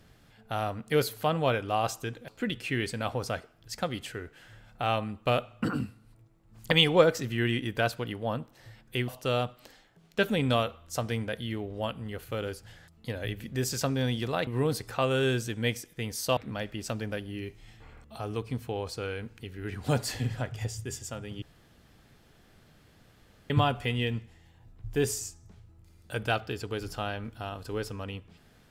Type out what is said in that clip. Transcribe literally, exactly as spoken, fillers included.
Um, it was fun while it lasted. Pretty curious, and I was like, this can't be true. Um, but I mean, it works if you really, if that's what you want. After, definitely not something that you want in your photos. You know, if this is something that you like, it ruins the colors, it makes things soft. It might be something that you are looking for. So if you really want to, I guess this is something you. In my opinion, this adapter is a waste of time. Uh, it's a waste of money.